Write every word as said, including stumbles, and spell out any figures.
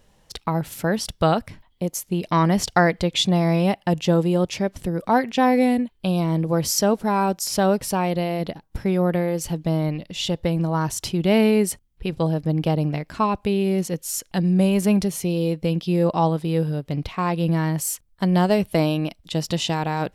our first book. It's The Honest Art Dictionary, a jovial trip through art jargon, and we're so proud, so excited. Pre-orders have been shipping the last two days. People have been getting their copies. It's amazing to see. Thank you, all of you who have been tagging us. Another thing, just a shout out